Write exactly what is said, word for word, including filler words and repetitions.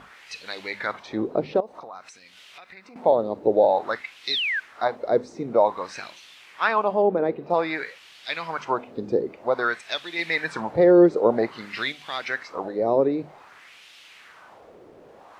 and I wake up to a shelf collapsing, a painting falling off the wall. Like, it, I've, I've seen it all go south. I own a home, and I can tell you, I know how much work it can take. Whether it's everyday maintenance and repairs, or making dream projects a reality,